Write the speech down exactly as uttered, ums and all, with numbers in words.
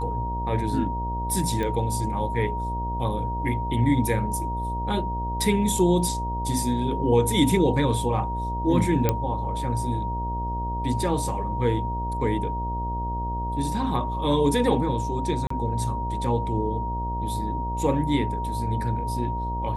狗，还有就是自己的公司，然后可以呃营运这样子。那听说，其实我自己听我朋友说啦，蜗苣的话好像是比较少人会推的。其实他好，呃，我之前听我朋友说，健身工厂比较多，就是专业的，就是你可能是呃